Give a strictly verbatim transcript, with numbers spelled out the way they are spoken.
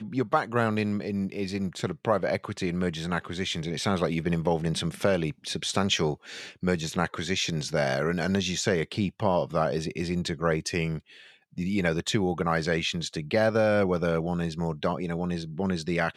Your background in, in is in sort of private equity and mergers and acquisitions, and it sounds like you've been involved in some fairly substantial mergers and acquisitions there. And, and as you say, a key part of that is is integrating, you know, the two organizations together, whether one is more, you know, one is one is the